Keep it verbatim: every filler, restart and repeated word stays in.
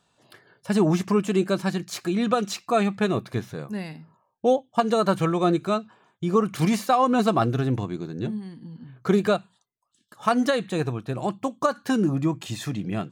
사실 오십 퍼센트를 줄이니까 사실 치과, 일반 치과 협회는 어떻게 했어요? 네. 어? 환자가 다 절로 가니까 이거를 둘이 싸우면서 만들어진 법이거든요. 음, 음. 그러니까 환자 입장에서 볼 때는 어, 똑같은 의료 기술이면